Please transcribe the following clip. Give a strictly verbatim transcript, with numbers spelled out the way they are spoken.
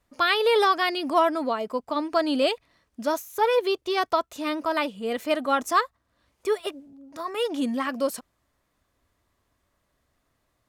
तपाईँले लगानी गर्नुभएको कम्पनीले जसरी वित्तीय तथ्याङ्कलाई हेरफेर गर्छ, त्यो एकदमै घिनलाग्दो छ।